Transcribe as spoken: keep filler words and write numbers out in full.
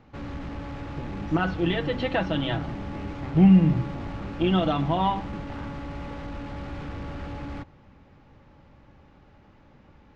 مسئولیت چه کسانی هست؟ بوم. این آدم ها